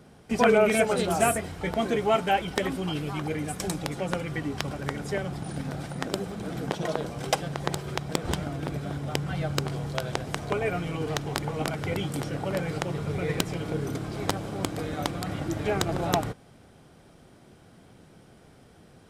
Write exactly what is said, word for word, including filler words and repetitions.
Poi lo diremo, scusate, per quanto riguarda il telefonino di Guerrina, appunto, che cosa avrebbe detto padre Graziano? Non ce l'aveva, non l'ha mai avuto padre Graziano. Quali erano i loro rapporti? Non l'avrà chiariti, cioè qual era il rapporto tra padre Graziano e Guerrina? Il rapporto era già una